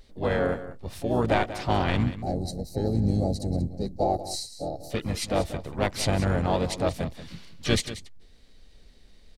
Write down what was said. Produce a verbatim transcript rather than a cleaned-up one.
where before that time, I was fairly new. I was doing big box uh, fitness stuff at the rec center and all this stuff, and just